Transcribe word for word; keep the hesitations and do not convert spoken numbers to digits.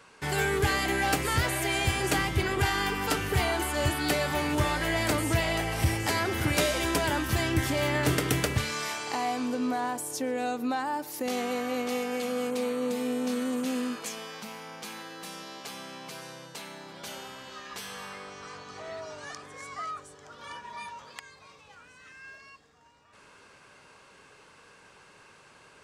Master of my fate.